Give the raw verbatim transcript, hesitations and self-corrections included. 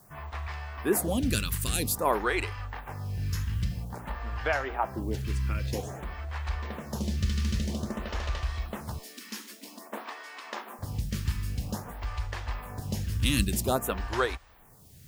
This one got a five-star rating. Very happy with this purchase. And it's got some great